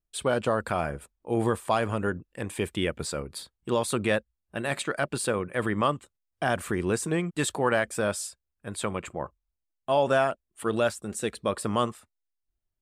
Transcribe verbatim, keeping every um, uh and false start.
Swag Archive, over five hundred fifty episodes. You'll also get an extra episode every month, ad-free listening, Discord access, and so much more. All that for less than six bucks a month.